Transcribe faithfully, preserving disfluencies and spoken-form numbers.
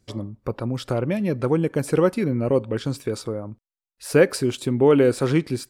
потому что армяне довольно консервативный народ в большинстве своем. Секс и уж тем более сожительство